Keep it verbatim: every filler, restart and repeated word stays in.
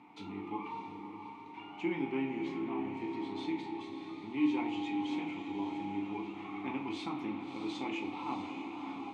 Newport. During the boom years of the nineteen fifties and sixties, the news agency was central to life in Newport, and it was something of a social hub.